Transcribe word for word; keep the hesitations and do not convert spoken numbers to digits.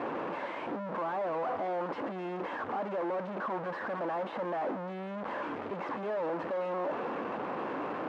in Braille, and the ideological discrimination that you experience being